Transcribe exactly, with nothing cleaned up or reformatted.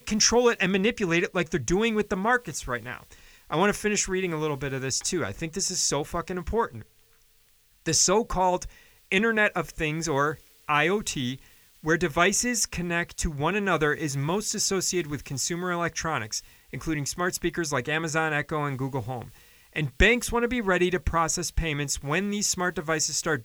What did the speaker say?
control it and manipulate it like they're doing with the markets right now. I want to finish reading a little bit of this too. I think this is so fucking important. The so-called Internet of Things, or I O T, where devices connect to one another, is most associated with consumer electronics, including smart speakers like Amazon Echo and Google Home. And banks want to be ready to process payments when these smart devices start